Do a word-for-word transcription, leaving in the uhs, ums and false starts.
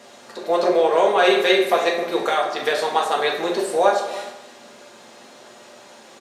contra o moroma, aí veio fazer com que o carro tivesse um amassamento muito forte.